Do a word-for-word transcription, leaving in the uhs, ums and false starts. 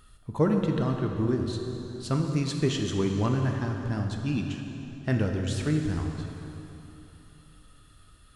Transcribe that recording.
According to Doctor Buiz, some of these fishes weighed one and a half pounds each, and others three pounds.